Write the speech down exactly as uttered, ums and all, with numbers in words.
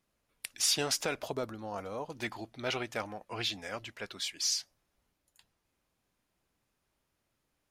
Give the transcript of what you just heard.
S'y installent probablement alors des groupes majoritairement originaires du plateau suisse.